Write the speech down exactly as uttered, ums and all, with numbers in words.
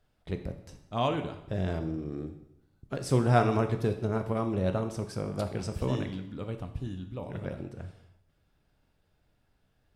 klippet. Ja, det är det. Um, så det här när man har klippt ut den här programledaren så också verkar det så fånig. Vad heter han? Pilblad? Jag vet inte.